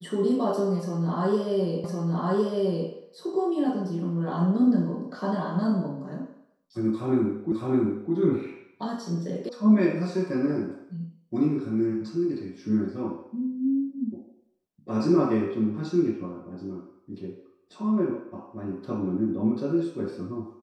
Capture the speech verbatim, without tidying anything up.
조리 과정에서는 아예 저는 아예 소금이라든지 이런 걸 안 넣는 거 간을 안 하는 건가요? 아니요. 간은 꾸 간은 꾸준히 아 진짜요? 처음에 하실 때는 네. 본인 간을 찾는 게 되게 중요해서 음. 마지막에 좀 하시는 게 좋아요. 마지막 이게 처음에 막 많이 넣다 보면은 너무 짜질 수가 있어서